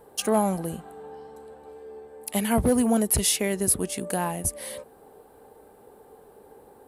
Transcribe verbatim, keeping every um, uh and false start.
strongly. And I really wanted to share this with you guys.